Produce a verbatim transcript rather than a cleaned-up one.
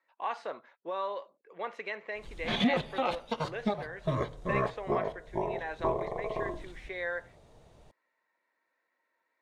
Awesome. Well, once again, thank you, Dave. And for the listeners, thanks so much for tuning in. As always, make sure to share